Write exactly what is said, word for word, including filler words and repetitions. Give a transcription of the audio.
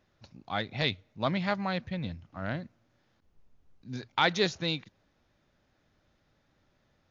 I hey, let me have my opinion, all right? I just think